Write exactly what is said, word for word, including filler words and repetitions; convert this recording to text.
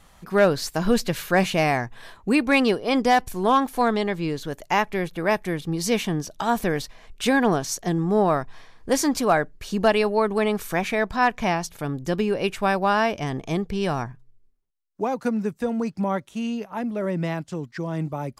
Gross, the host of Fresh Air. We bring you in-depth, long-form interviews with actors, directors, musicians, authors, journalists, and more. Listen to our Peabody Award-winning Fresh Air podcast from W H Y Y and N P R. Welcome to Film Week Marquee. I'm Larry Mantle, joined by